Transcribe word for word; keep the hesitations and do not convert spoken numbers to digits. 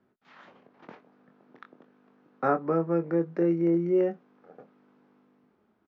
а б в г д е е